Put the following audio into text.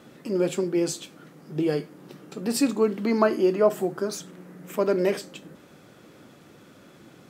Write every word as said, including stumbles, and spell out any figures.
investment based D I. So this is going to be my area of focus for the next